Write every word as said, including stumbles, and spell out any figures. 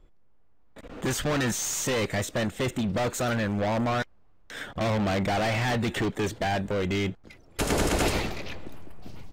This one is sick. I spent fifty bucks on it in Walmart. Oh my god, I had to coop this bad boy, dude.